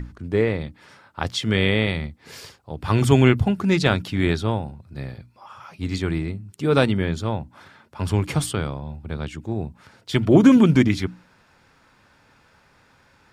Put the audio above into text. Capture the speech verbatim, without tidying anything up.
근데 아침에 어, 방송을 펑크내지 않기 위해서 네, 막 이리저리 뛰어다니면서 방송을 켰어요. 그래가지고 지금 모든 분들이 지금